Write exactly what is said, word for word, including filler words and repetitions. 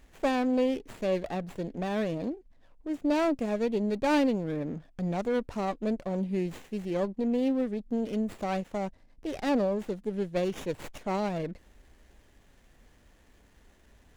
family, save absent Marion, was now gathered in the dining-room, another apartment on whose physiognomy were written in cipher the annals of the vivacious tribe.